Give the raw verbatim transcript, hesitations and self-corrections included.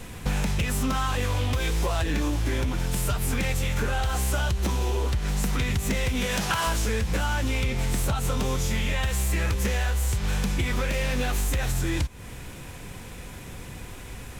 И знаю, мы полюбим соцветий красоту, сплетение ожиданий, созвучие сердец и время всех цветов.